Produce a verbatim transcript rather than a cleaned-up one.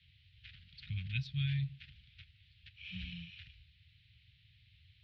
Let's go this way.